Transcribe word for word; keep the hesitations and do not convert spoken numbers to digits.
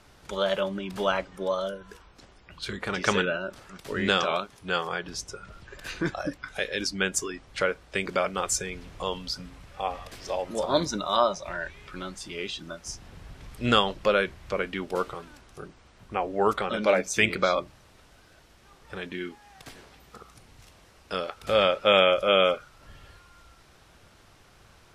Bled only black blood. So you're kind of coming. Say that before you no, talk? No, I just, uh, I, I just mentally try to think about not saying ums and ahs all the well, time. Well, ums and ahs aren't pronunciation. That's no, but I, but I do work on, or not work on it, but I think about, and I do. Uh, uh, uh, uh.